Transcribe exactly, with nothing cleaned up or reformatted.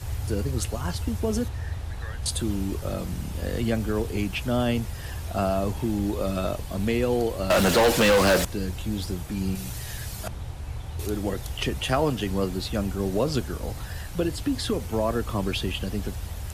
I think it was last week, was it? To um, a young girl, age nine, uh, who uh, a male, uh, an adult male, had uh, accused of being uh, or ch challenging whether this young girl was a girl. But it speaks to a broader conversation, I think, that